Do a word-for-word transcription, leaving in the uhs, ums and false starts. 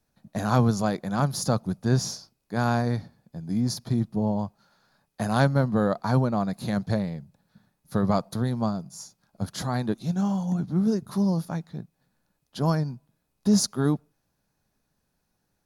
And I was like, and I'm stuck with this guy and these people. And I remember I went on a campaign for about three months of trying to, you know, it'd be really cool if I could join this group.